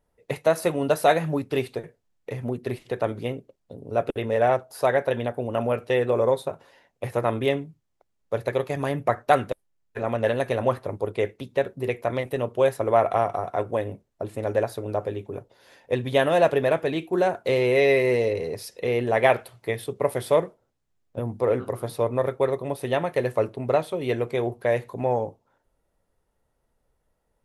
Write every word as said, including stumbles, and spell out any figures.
Esta segunda saga es muy triste, es muy triste también. La primera saga termina con una muerte dolorosa, esta también, pero esta creo que es más impactante la manera en la que la muestran, porque Peter directamente no puede salvar a, a, a Gwen al final de la segunda película. El villano de la primera película es el Lagarto, que es su profesor, un pro- el Ujú. profesor no recuerdo cómo se llama, que le falta un brazo y él lo que busca es como